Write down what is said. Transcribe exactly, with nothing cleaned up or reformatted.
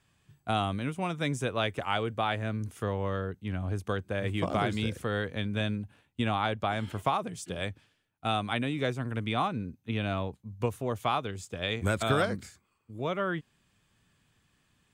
Um, and it was one of the things that like I would buy him for, you know, his birthday. He would buy me Day. for, and then, you know, I would buy him for Father's Day. Um, I know you guys aren't going to be on, you know, before Father's Day. That's um, correct. What are